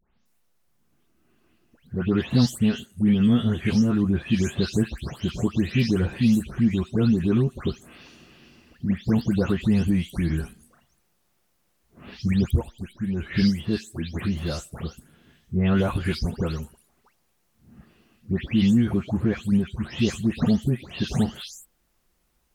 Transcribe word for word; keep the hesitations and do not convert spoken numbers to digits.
L'adolescent tient d'une main un journal au-dessus de sa tête pour se protéger de la fine pluie d'automne et de l'autre, il tente d'arrêter un véhicule. Il ne porte qu'une chemisette grisâtre et un large pantalon. Les pieds nus recouverts d'une poussière détrempée qui se transforme